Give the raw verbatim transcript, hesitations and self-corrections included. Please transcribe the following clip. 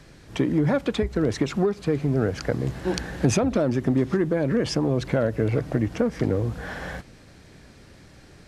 To, you have to take the risk. It's worth taking the risk, I mean. And sometimes it can be a pretty bad risk. Some of those characters are pretty tough, you know.